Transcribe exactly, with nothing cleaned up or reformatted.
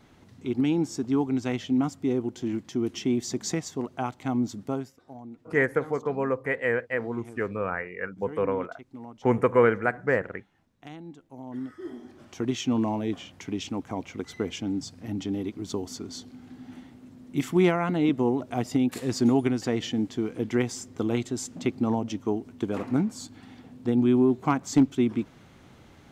It means that the organisation must be able to, to achieve successful outcomes both on... Que eso fue como lo que evolucionó ahí, el Motorola, junto con el BlackBerry. And on traditional knowledge, traditional cultural expressions and genetic resources. If we are unable, I think, as an organisation to address the latest technological developments, then we will quite simply be